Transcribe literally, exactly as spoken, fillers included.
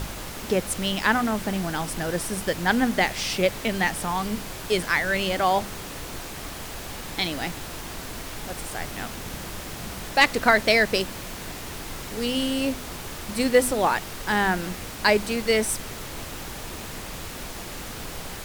gets me. I don't know if anyone else notices that none of that shit in that song is irony at all. Anyway, that's a side note. Back to car therapy. We do this a lot. Um, I do this